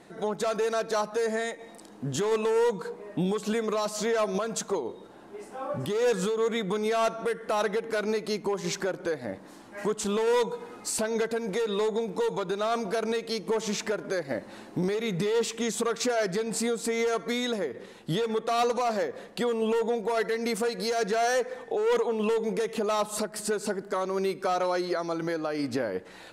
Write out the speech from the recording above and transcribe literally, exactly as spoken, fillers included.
पहुंचा देना चाहते हैं। जो लोग मुस्लिम राष्ट्रीय मंच को गैर जरूरी बुनियाद पर टारगेट करने की कोशिश करते हैं, कुछ लोग संगठन के लोगों को बदनाम करने की कोशिश करते हैं, मेरी देश की सुरक्षा एजेंसियों से ये अपील है, ये मुतालबा है कि उन लोगों को आइडेंटिफाई किया जाए और उन लोगों के खिलाफ सख्त से सख्त कानूनी कार्रवाई अमल में लाई जाए।